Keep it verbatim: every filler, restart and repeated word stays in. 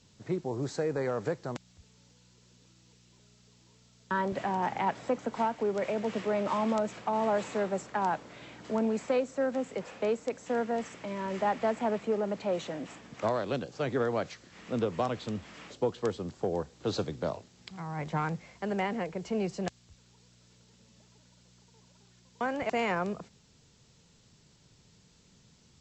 People who say they are victims. And uh, at six o'clock, we were able to bring almost all our service up. When we say service, it's basic service, and that does have a few limitations. All right, Linda, thank you very much. Linda Bonnickson, spokesperson for Pacific Bell. All right, John. And the manhunt continues to know. One Sam.